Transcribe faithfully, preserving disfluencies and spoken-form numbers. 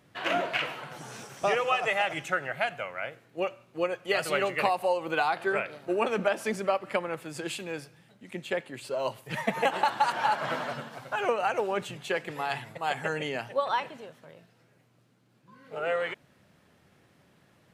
You know why they have you turn your head, though, right? What, what, yeah, so you don't cough all over the doctor. Right. But one of the best things about becoming a physician is you can check yourself. I don't, I don't want you checking my, my hernia. Well, I could do it for you. Well, there we go.